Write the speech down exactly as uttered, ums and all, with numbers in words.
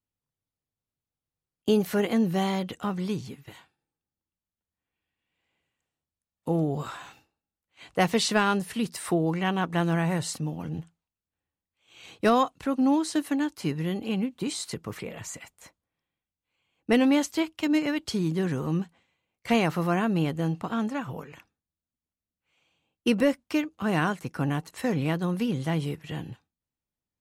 Inför en värld av liv. Åh, där försvann flyttfåglarna bland några höstmoln. Ja, prognosen för naturen är nu dyster på flera sätt. Men om jag sträcker mig över tid och rum kan jag få vara med den på andra håll. I böcker har jag alltid kunnat följa de vilda djuren.